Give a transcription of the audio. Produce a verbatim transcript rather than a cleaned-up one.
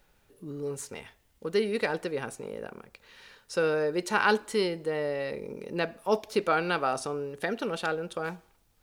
uden snö. Och det är ju inte alltid vi har snö i Danmark. Så vi tar alltid, när, upp till barnen var sån femton års åldern tror jag.